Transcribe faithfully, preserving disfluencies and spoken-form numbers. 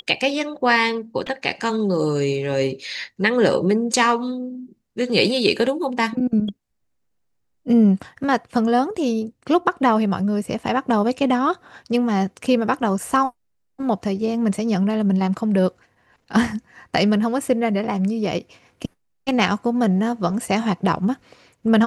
Cả cái giác quan của tất cả con người, rồi năng lượng bên trong. Biết nghĩ như vậy có đúng không ta? Ừ. Ừ, mà phần lớn thì lúc bắt đầu thì mọi người sẽ phải bắt đầu với cái đó, nhưng mà khi mà bắt đầu sau một thời gian mình sẽ nhận ra là mình làm không được. Tại mình không có sinh ra để làm như vậy, cái, cái não của mình nó vẫn sẽ hoạt động á, mình